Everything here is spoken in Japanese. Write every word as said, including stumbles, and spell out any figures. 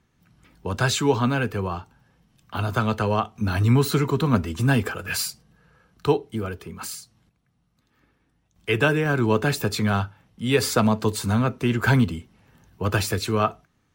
私を離れては、あなた方は何もすることができないからです。と言われています。枝である私たちがイエス様とつながっている限り、私たちは